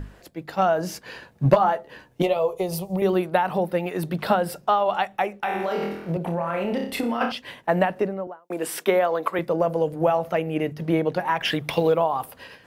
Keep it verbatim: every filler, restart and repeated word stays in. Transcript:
It's because, but, you know, is really, that whole thing is because, oh, I, I, I like the grind too much, and that didn't allow me to scale and create the level of wealth I needed to be able to actually pull it off.